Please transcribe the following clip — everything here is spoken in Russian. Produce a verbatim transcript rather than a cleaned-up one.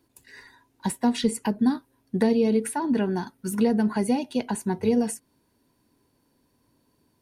Оставшись одна, Дарья Александровна взглядом хозяйки осмотрела